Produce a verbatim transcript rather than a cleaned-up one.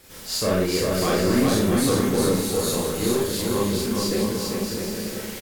study, study, study, study, study, study, study, study, study, study, study,